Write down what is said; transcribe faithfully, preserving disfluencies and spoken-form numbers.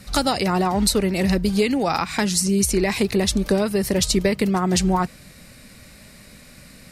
القضاء على عنصر إرهابي وحجز سلاح كلاشنيكوف إثر اشتباك مع مجموعة